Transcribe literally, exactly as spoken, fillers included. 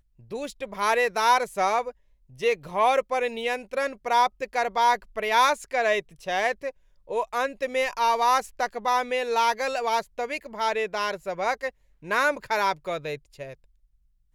दुष्ट भाड़ेदारसभ जे घर पर नियन्त्रण प्राप्त करबाक प्रयास करैत छथि ओ अन्तमे आवास तकबामे लागल वास्तविक भाड़ेदारसभक नाम खराब कऽ दैत छथि।